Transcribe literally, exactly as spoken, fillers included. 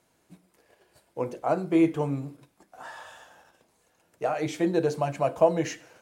Und Anbetung, ja, ich finde das manchmal komisch,